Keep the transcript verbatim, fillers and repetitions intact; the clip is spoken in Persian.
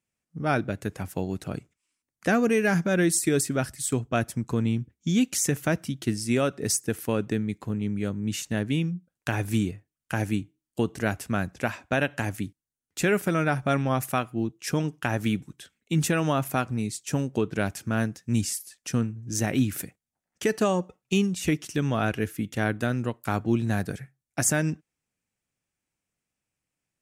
و البته تفاوت‌هایی. درباره رهبرای سیاسی وقتی صحبت می‌کنیم، یک صفتی که زیاد استفاده می‌کنیم یا میشنویم قویه، قوی، قدرتمند، رهبر قوی. چرا فلان رهبر موفق بود؟ چون قوی بود. این چرا موفق نیست؟ چون قدرتمند نیست، چون ضعیفه. کتاب این شکل معرفی کردن رو قبول نداره. اصلا